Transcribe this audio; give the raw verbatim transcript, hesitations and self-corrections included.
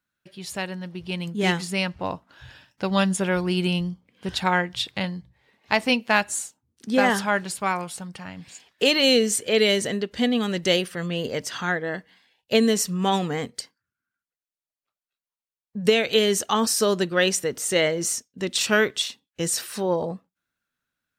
like you said in the beginning, yeah. the example, the ones that are leading the charge. And I think that's, yeah. that's hard to swallow sometimes. It is. It is. And depending on the day for me, it's harder. In this moment, there is also the grace that says the church is full